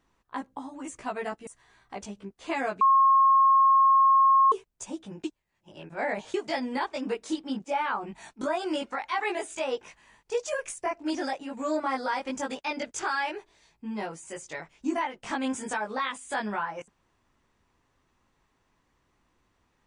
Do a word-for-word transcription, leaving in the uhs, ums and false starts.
I've always covered up your... I've taken care of you. Taken... Amber, you've done nothing but keep me down. Blame me for every mistake. Did you expect me to let you rule my life until the end of time? No, sister. You've had it coming since our last sunrise.